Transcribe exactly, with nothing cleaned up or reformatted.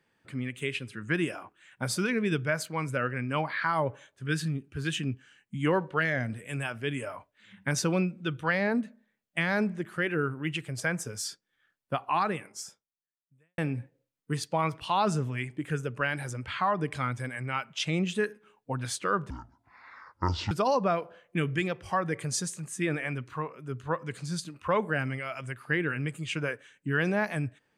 communication through video. And so they're going to be the best ones that are going to know how to position, position your brand in that video. And so when the brand and the creator reach a consensus, the audience then responds positively because the brand has empowered the content and not changed it or disturbed it. It's all about, you know, being a part of the consistency and, and the, pro, the, pro, the consistent programming of the creator and making sure that you're in that. And